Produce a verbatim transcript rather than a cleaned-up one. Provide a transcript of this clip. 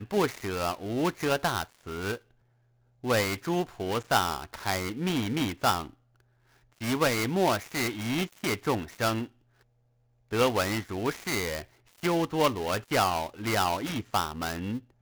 不舍无遮大慈，为诸菩萨开秘密藏，即为末世一切众生得闻如是修多罗教了义法门，